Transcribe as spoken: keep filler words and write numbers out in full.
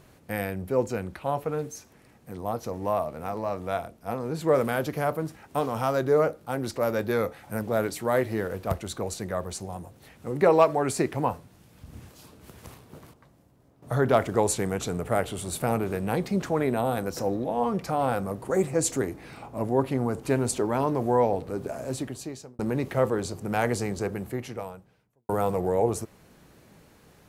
and builds in confidence and lots of love, and I love that. I don't know, this is where the magic happens. I don't know how they do it. I'm just glad they do it, and I'm glad it's right here at Doctors Goldstein Garber Salama. And we've got a lot more to see. Come on. I heard Doctor Goldstein mention the practice was founded in nineteen twenty-nine. That's a long time, a great history of working with dentists around the world. As you can see, some of the many covers of the magazines they've been featured on around the world.